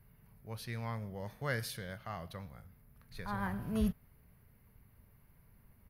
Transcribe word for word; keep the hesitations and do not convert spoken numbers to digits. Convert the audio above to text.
我希望我会学好中文。谢谢。啊，你